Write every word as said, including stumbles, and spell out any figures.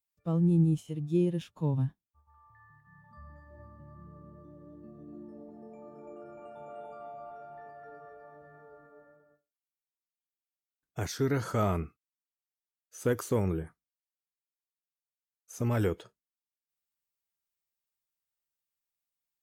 В исполнении Сергея Рыжкова. Ашира Хан. Sex Only. Самолет.